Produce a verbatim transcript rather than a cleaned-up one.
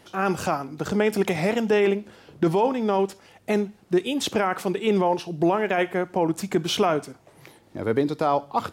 aangaan. De gemeentelijke herindeling, de woningnood en de inspraak van de inwoners op belangrijke politieke besluiten. Ja, we hebben in totaal